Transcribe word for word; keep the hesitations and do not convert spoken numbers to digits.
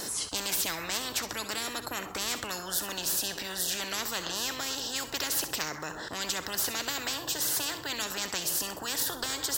Inicialmente, o programa contempla os municípios de Nova Lima e Rio Piracicaba, onde aproximadamente cento e noventa e cinco estudantes